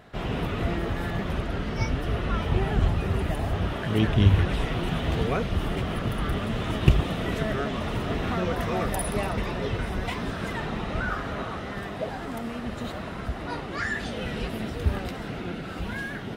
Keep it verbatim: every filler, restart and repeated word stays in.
Reiki. What? What color? Yeah. Maybe just